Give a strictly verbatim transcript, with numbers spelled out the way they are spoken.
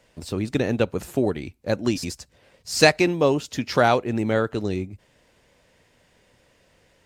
So he's going to end up with forty, at least. Second most to Trout in the American League.